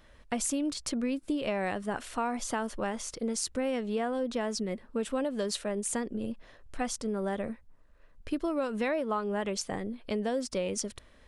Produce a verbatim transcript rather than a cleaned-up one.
I seemed to breathe the air of that far southwest in a spray of yellow jasmine which one of those friends sent me, pressed in a letter. People wrote very long letters then, in those days of